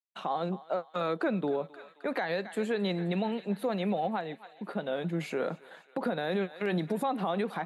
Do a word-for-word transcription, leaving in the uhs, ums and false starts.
糖呃呃更多，因为感觉就是你柠檬你做柠檬的话，你不可能就是不可能就是你不放糖就还